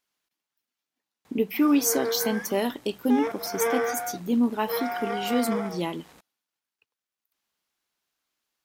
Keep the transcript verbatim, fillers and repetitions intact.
Le Pew Research Center est connu pour ses statistiques démographiques religieuses mondiales.